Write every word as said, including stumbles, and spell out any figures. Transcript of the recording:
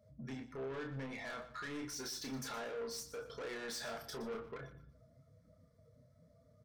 The board may have pre-existing tiles that players have to work with.